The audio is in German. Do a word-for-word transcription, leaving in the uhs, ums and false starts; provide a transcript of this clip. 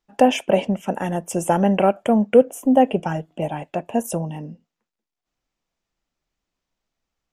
Beobachter sprechen von einer Zusammenrottung dutzender gewaltbereiter Personen.